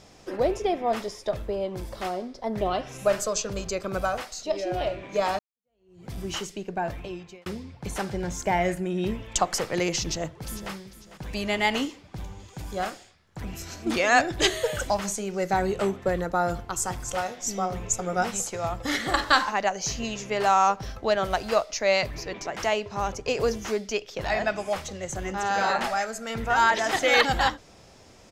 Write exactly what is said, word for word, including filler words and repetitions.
When did everyone just stop being kind and nice? When social media come about. Do you actually yeah. know? Yeah. We should speak about aging. It's something that scares me. Toxic relationships. Mm. Been in any? Yeah. Yeah. Obviously, we're very open about our sex lives. Mm. Well, some of us. You two are. I had out this huge villa, went on like yacht trips, went to like day party. It was ridiculous. I remember watching this on Instagram. Uh, Where was my invite? Ah, that's it.